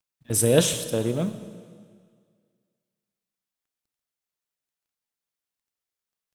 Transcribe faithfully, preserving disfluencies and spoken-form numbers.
زي يشف تقريبا.